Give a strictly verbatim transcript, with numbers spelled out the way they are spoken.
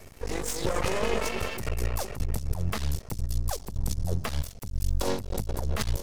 It's your boy.